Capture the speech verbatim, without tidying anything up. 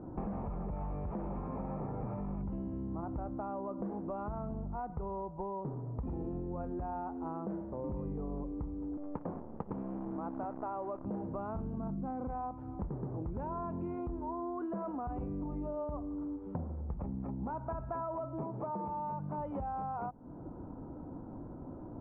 Matatawag mo bang adobo kung wala ang toyo? Matatawag mo bang masarap kung laging ulam ay tuyo? Matatawag mo ba kaya